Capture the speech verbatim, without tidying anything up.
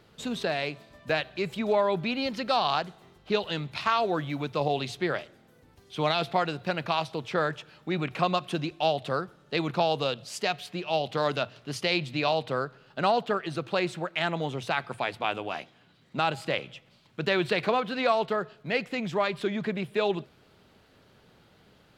who say that if you are obedient to God, he'll empower you with the Holy Spirit. So when I was part of the Pentecostal church, we would come up to the altar. They would call the steps the altar, or the, the stage the altar. An altar is a place where animals are sacrificed, by the way, not a stage. But they would say, come up to the altar, make things right so you can be filled with